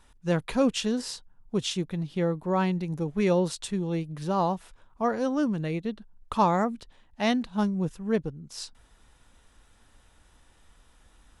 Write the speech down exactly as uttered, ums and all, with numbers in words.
Their coaches, which you can hear grinding the wheels two leagues off, are illuminated, carved, and hung with ribbons.